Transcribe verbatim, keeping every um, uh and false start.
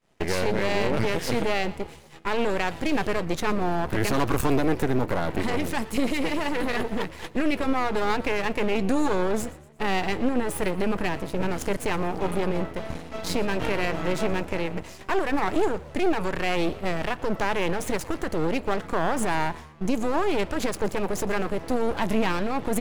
Accidenti, accidenti. Allora, prima però diciamo... Perché sono profondamente democratico. Eh, infatti, l'unico modo, anche, anche nei duos, è non essere democratici, ma no, scherziamo ovviamente, ci mancherebbe, ci mancherebbe. Allora no, io prima vorrei eh, raccontare ai nostri ascoltatori qualcosa di voi e poi ci ascoltiamo questo brano che tu, Adriano, così